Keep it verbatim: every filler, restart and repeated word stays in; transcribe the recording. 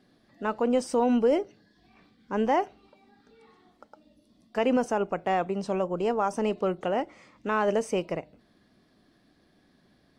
நான் கொஞ்சம் சோம்பு, அந்த கறி மசால் பட்டை அப்படின்னு சொல்லக்கூடிய வாசனை பொருட்களை நான் அதில் சேர்க்குறேன்.